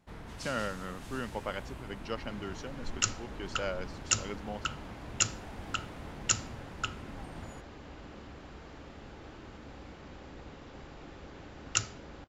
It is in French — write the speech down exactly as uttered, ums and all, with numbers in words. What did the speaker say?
Tiens, un, un peu un comparatif avec Josh Anderson, est-ce que tu trouves que ça, ça aurait du bon sens?